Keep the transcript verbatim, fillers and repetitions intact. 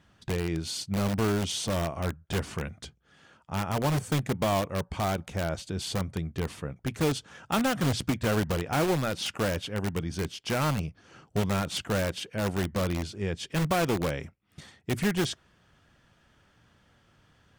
days, numbers uh, are different. I, I want to think about our podcast as something different, because I'm not going to speak to everybody. I will not scratch everybody's itch. Johnny will not scratch everybody's itch. And by the way, if you're just